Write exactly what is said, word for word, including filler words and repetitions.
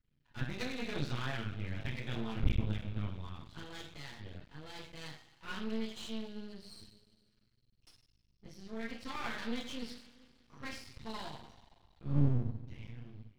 I think I'm going to go Zion here. I think I got a lot of people that can go miles. I like that. Yeah. I like that. I'm going to choose, this is where it gets hard, I'm going to choose Chris Paul. Oh, damn.